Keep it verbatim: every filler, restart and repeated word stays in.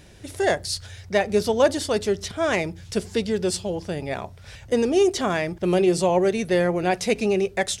fix that gives the legislature time to figure this whole thing out. In the meantime, the money is already there. We're not taking any extra